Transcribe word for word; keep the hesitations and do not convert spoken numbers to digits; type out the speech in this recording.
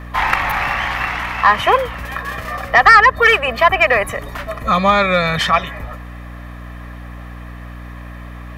আসুন দাদা, আলাপ করেই দিন। সাথে কে রয়েছে? আমার শালি।